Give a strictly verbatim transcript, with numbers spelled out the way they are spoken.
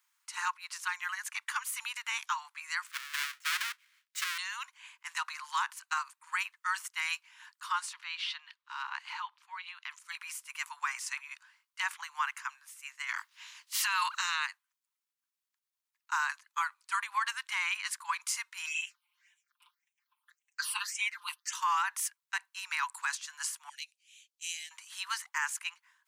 to help you design your landscape. Come see me today. I will be there to noon, and there'll be lots of great Earth Day conservation uh, help for you and freebies to give away. So you definitely want to come and see there. So uh, uh, our dirty word of the day is going to be associated with Todd's uh, email question this morning, and he was asking